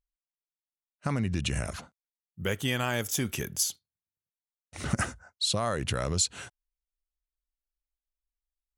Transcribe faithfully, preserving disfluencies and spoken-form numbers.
How many did you have? Becky and I have two kids. Sorry, Travis.